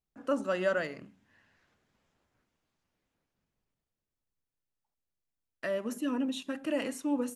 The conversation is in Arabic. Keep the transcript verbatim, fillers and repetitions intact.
حتى صغيرة يعني. آه، بصي هو انا مش فاكرة اسمه، بس